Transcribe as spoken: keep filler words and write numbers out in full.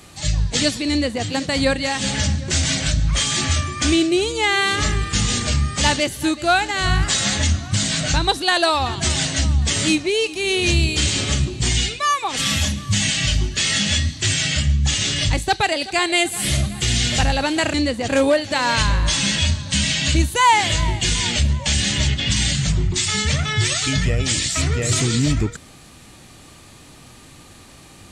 Ellos vienen desde Atlanta, Georgia. Mi niña, la besucona. Vamos, Lalo. Y Vicky. ¡Vamos! Ahí está para el Canes, para la banda Ren desde Revuelta. Dice. D J, D J. Sonido.